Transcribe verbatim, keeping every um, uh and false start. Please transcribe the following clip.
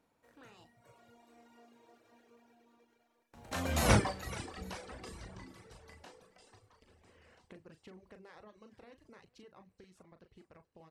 Cáiประชุมคณะรัฐมนตรีថ្នាក់ជាតិអំពីសមត្ថភាពប្រព័ន្ធ